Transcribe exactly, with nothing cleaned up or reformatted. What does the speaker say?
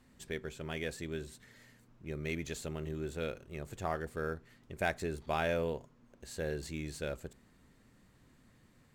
newspaper. So my guess he was, you know, maybe just someone who was a, you know, photographer. In fact, his bio says he's a photographer.